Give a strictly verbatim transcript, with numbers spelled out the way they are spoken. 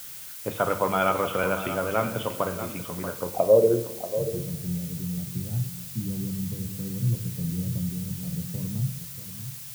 esa reforma de la Rosaleda siga adelante, son cuarenta y cinco mil espectadores.